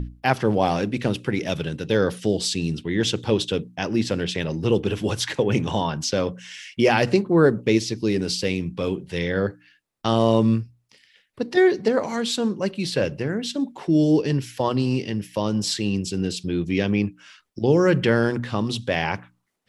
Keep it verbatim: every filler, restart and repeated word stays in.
after a while, it becomes pretty evident that there are full scenes where you're supposed to at least understand a little bit of what's going on. So yeah, I think we're basically in the same boat there. Um, but there, there are some, like you said, there are some cool and funny and fun scenes in this movie. I mean, Laura Dern comes back